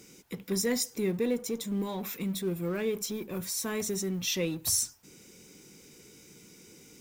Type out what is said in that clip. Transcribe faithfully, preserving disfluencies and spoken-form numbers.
It possessed the ability to morph into a variety of sizes and shapes.